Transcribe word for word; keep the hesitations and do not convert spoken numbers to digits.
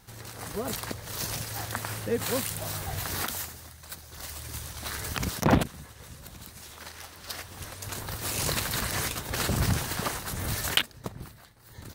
Var. Stay put.